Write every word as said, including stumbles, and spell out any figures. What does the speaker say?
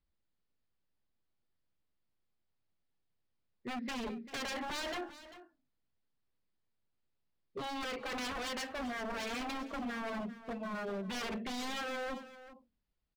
Sí, pero el malo y el conejo era como bueno, como, como divertido.